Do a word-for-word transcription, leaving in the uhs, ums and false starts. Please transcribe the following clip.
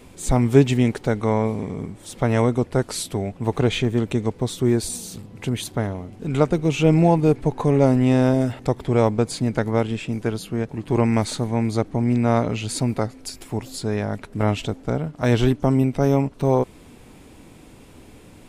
Sam wydźwięk tego wspaniałego tekstu w okresie Wielkiego Postu jest czymś wspaniałym. Dlatego, że młode pokolenie, to, które obecnie tak bardziej się interesuje kulturą masową, zapomina, że są tacy twórcy jak Brandstätter, a jeżeli pamiętają, to